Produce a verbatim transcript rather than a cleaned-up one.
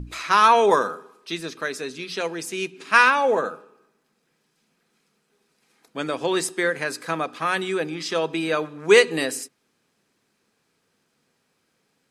Power. Jesus Christ says, you shall receive power when the Holy Spirit has come upon you, and you shall be a witness